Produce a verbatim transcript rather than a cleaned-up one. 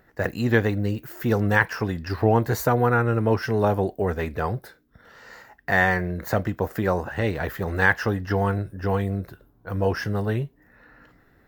that either they na- feel naturally drawn to someone on an emotional level or they don't. And some people feel, hey, I feel naturally joined, joined emotionally.